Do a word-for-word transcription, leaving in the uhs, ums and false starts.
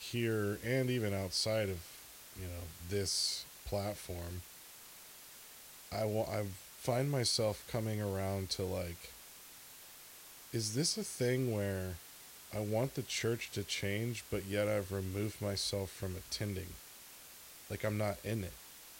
here and even outside of, you know, this platform, I, wa- I find myself coming around to like, is this a thing where I want the church to change, but yet I've removed myself from attending? Like I'm not in it.